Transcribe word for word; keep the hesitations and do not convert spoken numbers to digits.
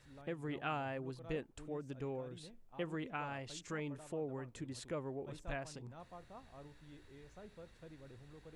Every eye was bent toward the doors. Every eye strained forward to discover what was passing.